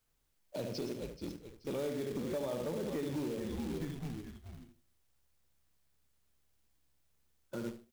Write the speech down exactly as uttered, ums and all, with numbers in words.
अच्छा अच्छा चलो एक तुक्का मारता हूँ, तेलुगु है।